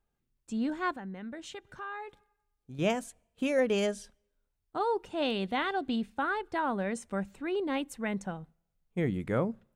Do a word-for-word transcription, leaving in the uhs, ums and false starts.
Do you have a membership card? Yes, here it is. Okay, that'll be five dollars for three nights rental. Here you go.